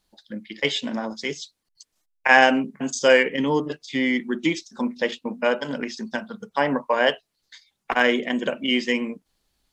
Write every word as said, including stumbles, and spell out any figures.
imputation analyses. Um, and so in order to reduce the computational burden, at least in terms of the time required, I ended up using